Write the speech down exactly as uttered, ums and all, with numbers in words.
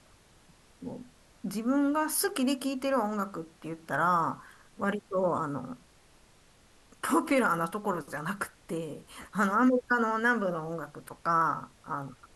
こう自分が好きで聴いてる音楽って言ったら、割と、あの、ポピュラーなところじゃなくて、あの、アメリカの南部の音楽とか、あの、